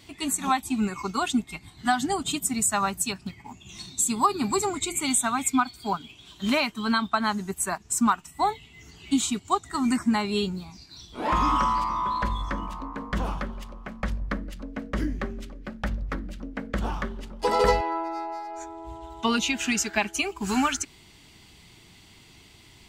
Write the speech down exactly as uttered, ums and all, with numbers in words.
И консервативные художники должны учиться рисовать технику. Сегодня будем учиться рисовать смартфон. Для этого нам понадобится смартфон и щепотка вдохновения. Получившуюся картинку вы можете